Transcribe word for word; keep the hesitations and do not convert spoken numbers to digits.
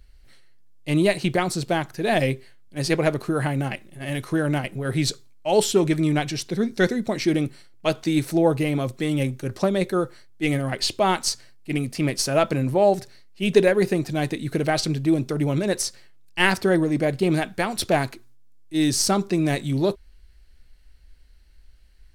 And yet he bounces back today and is able to have a career high night and a career night where he's also giving you not just the, th- the three-point shooting, but the floor game of being a good playmaker, being in the right spots, getting teammates set up and involved. He did everything tonight that you could have asked him to do in thirty-one minutes after a really bad game. And that bounce back is something that you look